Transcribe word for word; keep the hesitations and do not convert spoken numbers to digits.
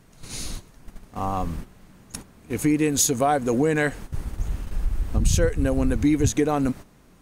Um, if he didn't survive the winter, I'm certain that when the Beavers get on the